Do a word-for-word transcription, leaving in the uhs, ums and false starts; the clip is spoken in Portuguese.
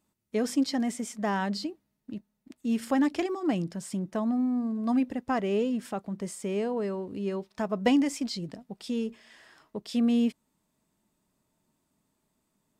eu senti a necessidade e, e foi naquele momento, assim. Então, não, não me preparei, aconteceu eu, e eu estava bem decidida. O que, o que me...